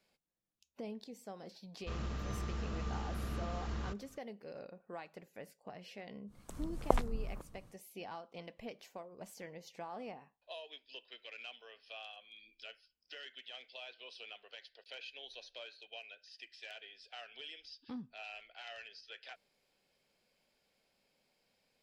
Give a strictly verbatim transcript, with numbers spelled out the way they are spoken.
Thank you so much, Jamie, for speaking with us. So I'm just going to go right to the first question. Who can we expect to see out in the pitch for Western Australia? Oh, we've, look, we've got a number of um, you know, very good young players, but also a number of ex-professionals. I suppose the one that sticks out is Aaron Williams. Mm. Um, Aaron is the captain